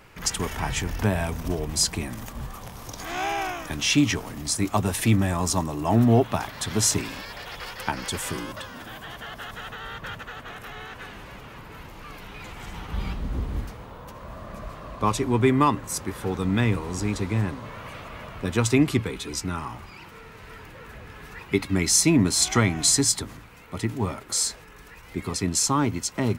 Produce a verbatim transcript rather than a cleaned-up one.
next to a patch of bare, warm skin. And she joins the other females on the long walk back to the sea and to food. But it will be months before the males eat again. They're just incubators now. It may seem a strange system, but it works, because inside its egg